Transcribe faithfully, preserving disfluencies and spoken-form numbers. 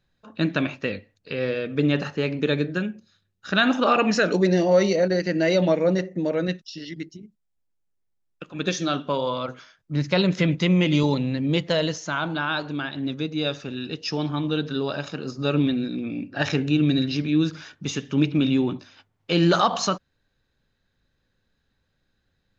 انت محتاج آه، بنيه تحتيه كبيره جدا. خلينا ناخد اقرب مثال، اوبن اي اي قالت ان هي مرنت مرنت جي بي تي. الكمبيوتيشنال باور بنتكلم في مئتين مليون. ميتا لسه عامله عقد مع انفيديا في الاتش مية اللي هو اخر اصدار من اخر جيل من الجي بي يوز ب ستمائة مليون. اللي ابسط